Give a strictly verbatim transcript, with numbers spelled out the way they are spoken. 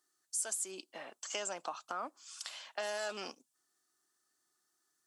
Ça, c'est euh, très important. Euh,